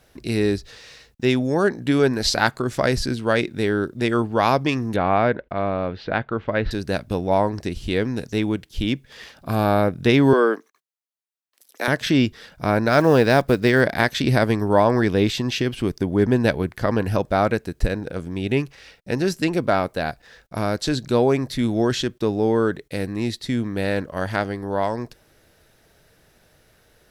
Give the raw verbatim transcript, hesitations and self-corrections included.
is they weren't doing the sacrifices right. They're they're robbing God of sacrifices that belong to Him that they would keep. Uh, they were actually uh, not only that, but they were actually having wrong relationships with the women that would come and help out at the tent of meeting. And just think about that. Uh, just going to worship the Lord, and these two men are having wrong